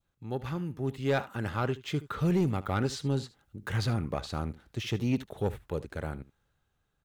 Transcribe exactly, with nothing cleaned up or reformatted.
مبہم بھوتیا انہارٕ چھ خٲلی مکانس منٛز گرزان باسان تہٕ شدید خوف پٲدٕ کران۔